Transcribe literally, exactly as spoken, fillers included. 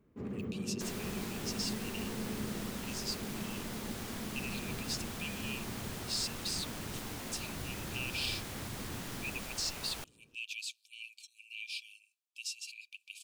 Putting pieces together makes us fitting, makes us okay, and it happens to be some sort of Italian-ish. And if it's some sort of religious reincarnation, this has happened before.